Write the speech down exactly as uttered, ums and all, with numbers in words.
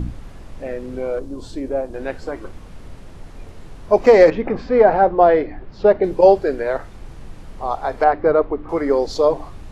And uh, you'll see that in the next segment. Okay, as you can see, I have my second bolt in there. Uh, I backed that up with putty also.